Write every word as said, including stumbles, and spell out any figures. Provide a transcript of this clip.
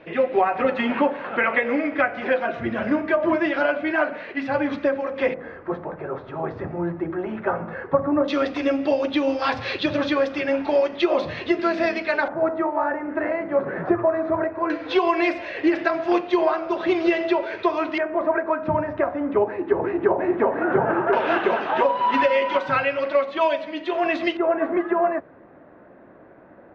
Yo cuatro, cinco, pero que nunca llega al final, nunca puede llegar al final. ¿Y sabe usted por qué? Pues porque los yoes se multiplican, porque unos yoes tienen polloas y otros yoes tienen collos, y entonces se dedican a folloar entre ellos, se ponen sobre colchones y están folloando, gimiendo todo el tiempo sobre colchones que hacen yo, yo, yo, yo, yo, yo, yo, yo, y de ellos salen otros yoes, millones, millones, millones.